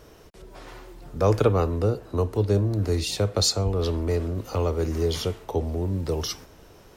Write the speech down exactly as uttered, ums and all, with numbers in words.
D'altra banda, no podem deixar passar l'esment a la bellesa comuna dels